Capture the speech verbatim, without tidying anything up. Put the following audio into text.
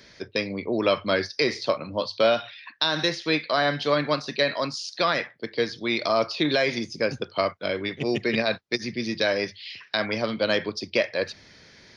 the thing we all love most is Tottenham Hotspur. And this week I am joined once again on Skype because we are too lazy to go to the pub. No, we've all been had busy, busy days and we haven't been able to get there